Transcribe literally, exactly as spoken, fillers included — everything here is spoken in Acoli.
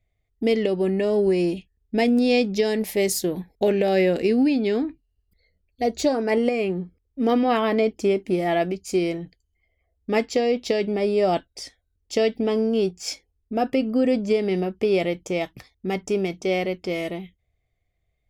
me lobo Norway ma nyinge John Feso oloyo i winyo laco maleng ma mwakane tye pyera abicel ma coyo coc mayot, coc mangic ma pe gudo jami ma pire tek ma time tere tere.